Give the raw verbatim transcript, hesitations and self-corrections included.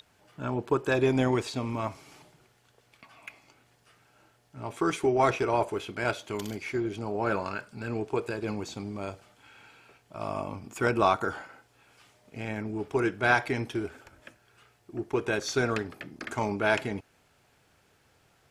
Now we'll put that in there with some, uh, now first we'll wash it off with some acetone, make sure there's no oil on it, and then we'll put that in with some uh, uh, thread locker, and we'll put it back into, we'll put that centering cone back in.